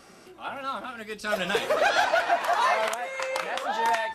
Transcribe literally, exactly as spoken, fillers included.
I don't know. I'm having a good time tonight. All right. Messenger X.